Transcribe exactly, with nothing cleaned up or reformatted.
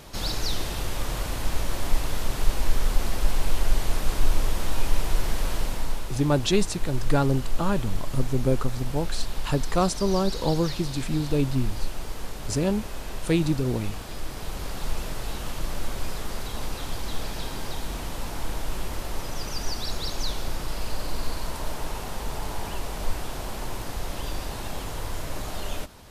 The majestic and gallant idol at the back of the box had cast a light over his diffused ideas, then faded away.